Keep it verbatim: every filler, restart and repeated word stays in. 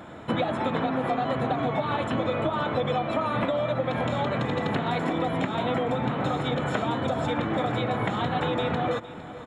우리 아직도 내가 벗어났네 대답해 why 침묵은 꽉 baby don't cry 노래 보면서 너는 그냥 side to the sky 내 몸은 안 떨어지는 트럭 끝없이 미끄러지는 사이 난 이미 너를